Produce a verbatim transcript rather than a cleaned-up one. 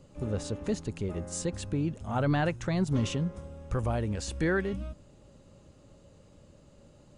with a sophisticated six-speed automatic transmission, providing a spirited,